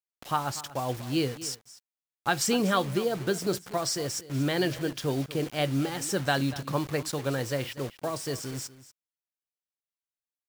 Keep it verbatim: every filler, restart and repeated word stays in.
past twelve years. I've seen how their business process management tool can add massive value to complex organizational processes